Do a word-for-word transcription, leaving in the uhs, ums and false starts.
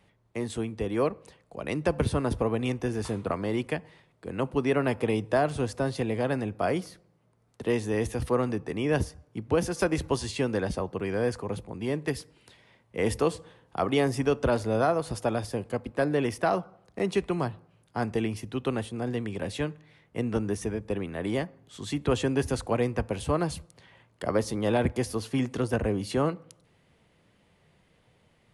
En su interior, cuarenta personas provenientes de Centroamérica que no pudieron acreditar su estancia legal en el país. Tres de estas fueron detenidas y puestas a disposición de las autoridades correspondientes. Estos habrían sido trasladados hasta la capital del estado, en Chetumal, ante el Instituto Nacional de Migración, en donde se determinaría su situación de estas cuarenta personas. Cabe señalar que estos filtros de revisión